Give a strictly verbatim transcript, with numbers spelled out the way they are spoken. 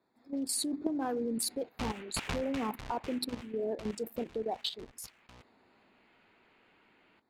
Three Supermarine Spitfires pulling off up into the air in different directions.